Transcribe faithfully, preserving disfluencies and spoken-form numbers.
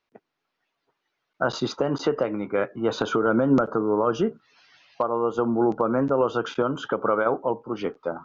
Assistència tècnica i assessorament metodològic per al desenvolupament de les accions que preveu el projecte.